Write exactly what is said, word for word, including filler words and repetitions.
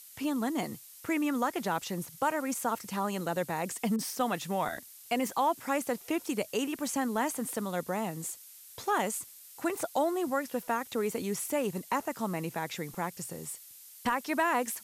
European linen, premium luggage options, buttery soft Italian leather bags, and so much more. And is all priced at fifty to eighty percent less than similar brands. Plus, Quince only works with factories that use safe and ethical manufacturing practices. Pack your bags